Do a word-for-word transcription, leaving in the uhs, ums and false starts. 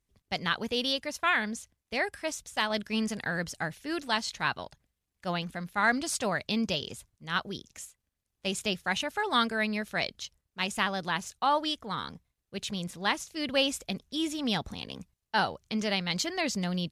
But not with eighty acres Farms. Their crisp salad greens and herbs are food less traveled, going from farm to store in days, not weeks. They stay fresher for longer in your fridge. My salad lasts all week long, which means less food waste and easy meal planning. Oh, and did I mention there's no need